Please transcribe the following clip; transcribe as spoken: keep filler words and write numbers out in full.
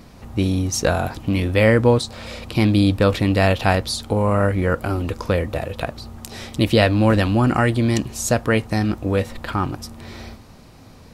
These uh, new variables can be built-in data types or your own declared data types. And if you have more than one argument, separate them with commas.